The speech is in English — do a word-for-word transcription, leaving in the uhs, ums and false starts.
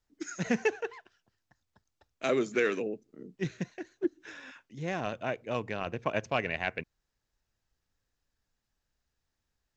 I was there the whole time. Yeah. I, oh God, that's probably going to happen.